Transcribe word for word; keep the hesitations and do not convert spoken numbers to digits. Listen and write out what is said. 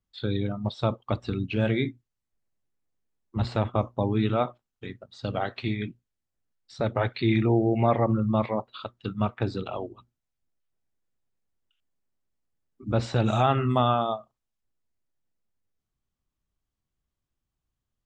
في مسابقة الجري مسافات طويلة، تقريبا سبعة كيلو. سبعة كيلو، ومرة من المرات أخذت المركز الأول. بس الآن ما